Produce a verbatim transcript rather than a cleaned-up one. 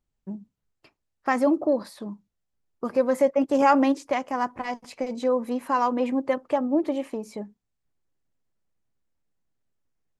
Fazer um curso, porque você tem que realmente ter aquela prática de ouvir e falar ao mesmo tempo, que é muito difícil.